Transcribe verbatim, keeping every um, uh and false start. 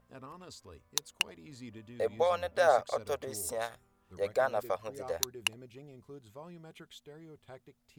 And honestly, it's quite easy to do using a basic set of tools. The recommended preoperative imaging includes volumetric stereotactic T